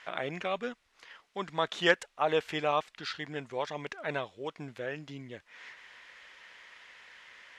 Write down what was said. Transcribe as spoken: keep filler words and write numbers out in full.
Eingabe und markiert alle fehlerhaft geschriebenen Wörter mit einer roten Wellenlinie.